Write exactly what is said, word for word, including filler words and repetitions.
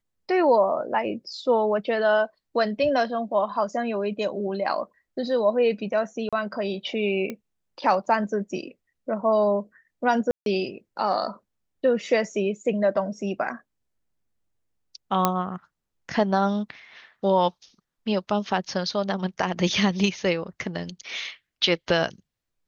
对我来说，我觉得稳定的生活好像有一点无聊，就是我会比较希望可以去挑战自己，然后让自己呃就学习新的东西吧。哦，可能我没有办法承受那么大的压力，所以我可能觉得